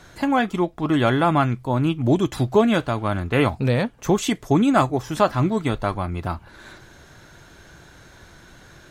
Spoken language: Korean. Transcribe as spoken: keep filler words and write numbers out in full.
생활기록부를 열람한 건이 모두 두 건이었다고 하는데요. 네. 조 씨 본인하고 수사 당국이었다고 합니다.